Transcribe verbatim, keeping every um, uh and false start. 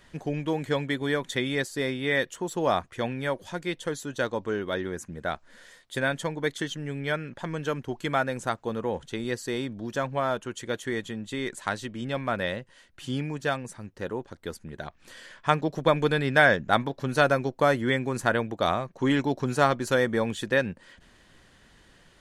공동경비구역 제이에스에이의 초소화, 병력 화기 철수 작업을 완료했습니다. 지난 천구백칠십육 년 판문점 도끼 만행 사건으로 제이에스에이 무장화 조치가 취해진 지 사십이 년 만에 비무장 상태로 바뀌었습니다. 한국 국방부는 이날 남북 군사당국과 유엔군 사령부가 구일구 군사합의서에 명시된